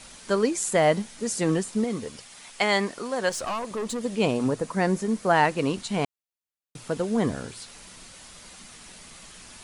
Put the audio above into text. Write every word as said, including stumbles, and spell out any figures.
The least said, the soonest mended. And let us all go to the game with a crimson flag in each hand for the winners.